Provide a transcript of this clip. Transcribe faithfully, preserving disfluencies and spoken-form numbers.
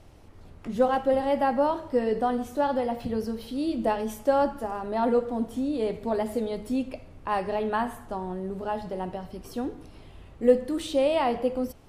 Je rappellerai d'abord que dans l'histoire de la philosophie, d'Aristote à Merleau-Ponty et pour la sémiotique à Greimas dans l'ouvrage de l'imperfection, le toucher a été considéré